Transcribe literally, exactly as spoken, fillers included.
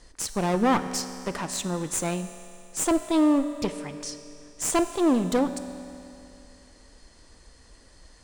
"It's what I want," the customer would say. "Something different. Something you don't